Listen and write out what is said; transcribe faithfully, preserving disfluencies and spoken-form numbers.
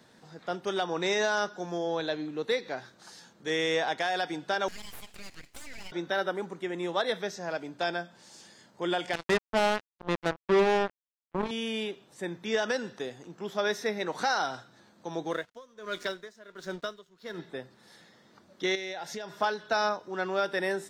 tanto en La Moneda como en la biblioteca de acá de La Pintana. La Pintana también, porque he venido varias veces a La Pintana. Con la alcaldesa me trató muy sentidamente, incluso a veces enojada, como corresponde a una alcaldesa representando a su gente, que hacían falta una nueva tenencia